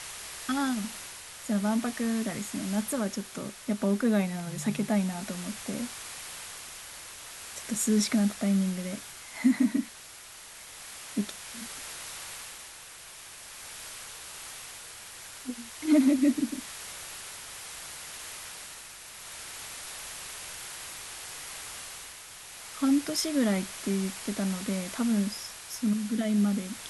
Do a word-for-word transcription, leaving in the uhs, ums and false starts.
ああ、じゃあ万博がですね、夏はちょっとやっぱ屋外なので避けたいなと思って、ちょっと涼しくなったタイミングで行き半年ぐらいって言ってたので、多分そのぐらいまで